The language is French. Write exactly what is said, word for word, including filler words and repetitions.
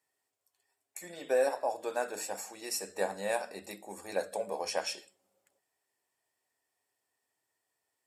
Cunibert ordonna de faire fouiller cette dernière et découvrit la tombe recherchée.